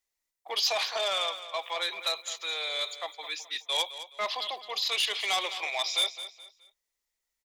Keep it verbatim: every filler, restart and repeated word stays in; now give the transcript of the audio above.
Cursa, aparent ați, ați cam povestit-o. A fost o cursă și o finală frumoasă.